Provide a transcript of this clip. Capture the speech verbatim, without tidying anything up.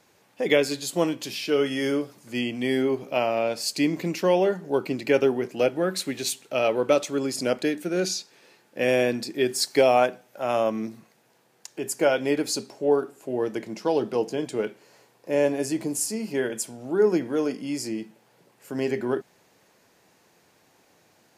Hey guys, I just wanted to show you the new uh, Steam controller working together with Leadworks. We just uh, we're about to release an update for this, and it's got um, it's got native support for the controller built into it. And as you can see here, it's really really easy for me to